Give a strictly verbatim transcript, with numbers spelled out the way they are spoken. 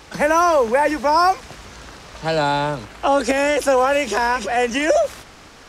Hello, where are you from? Thailand. Okay, Sawadee krap. And you?